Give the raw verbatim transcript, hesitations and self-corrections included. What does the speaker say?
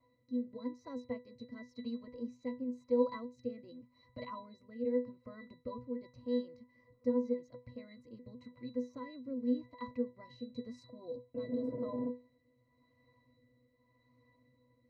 taking one suspect into custody with a second still outstanding, but hours later confirmed both were detained. Dozens of parents able to breathe a sigh of relief after rushing to the school. I just told